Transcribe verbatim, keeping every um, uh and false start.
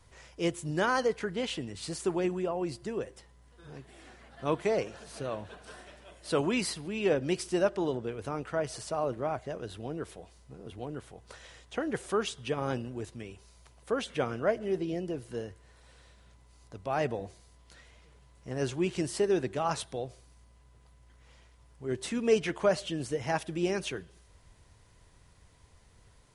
It's not a tradition. It's just the way we always do it. Like, okay, so so we we uh, mixed it up a little bit with On Christ the Solid Rock. That was wonderful. That was wonderful. Turn to First John with me. First John, right near the end of the the Bible. And as we consider the gospel, there are two major questions that have to be answered.